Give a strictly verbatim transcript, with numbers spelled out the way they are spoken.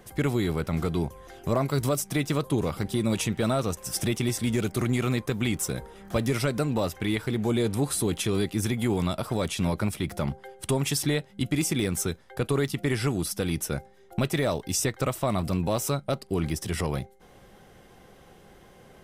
впервые в этом году. В рамках двадцать третьего тура хоккейного чемпионата встретились лидеры турнирной таблицы. Поддержать Донбасс приехали более двухсот человек из региона, охваченного конфликтом, в том числе и переселенцы, которые теперь живут в столице. Материал из сектора фанов Донбасса от Ольги Стрижовой.